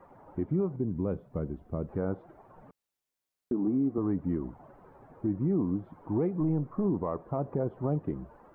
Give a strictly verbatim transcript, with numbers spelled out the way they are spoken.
If you have been blessed by this podcast, leave a review. Reviews greatly improve our podcast ranking